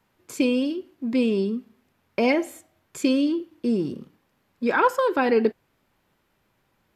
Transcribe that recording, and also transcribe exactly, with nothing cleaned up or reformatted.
T B S T E. You're also invited to